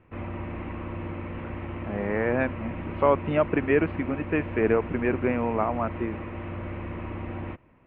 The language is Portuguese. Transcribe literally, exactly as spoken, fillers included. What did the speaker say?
É, só tinha o primeiro, o segundo e o terceiro. O primeiro ganhou lá uma T V.